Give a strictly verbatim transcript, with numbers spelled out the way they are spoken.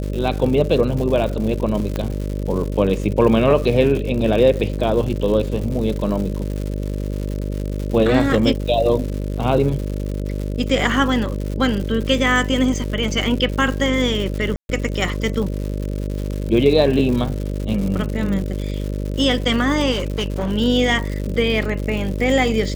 la comida peruana es muy barata, muy económica, por, por decir, por lo menos lo que es el, en el área de pescados y todo eso es muy económico. Puedes ah, hacer mercado. Ajá, dime. Y te, ajá, bueno, bueno, tú que ya tienes esa experiencia, ¿en qué parte de Perú que te quedaste tú? Yo llegué a Lima. En, Propiamente. Y el tema de, de comida, de repente la idiosincrasia